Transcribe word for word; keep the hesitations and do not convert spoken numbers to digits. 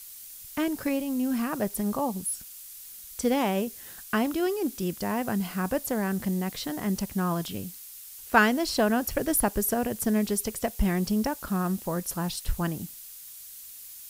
and creating new habits and goals. Today, I'm doing a deep dive on habits around connection and technology. Find the show notes for this episode at synergistics dot parenting dot com forward slash 20.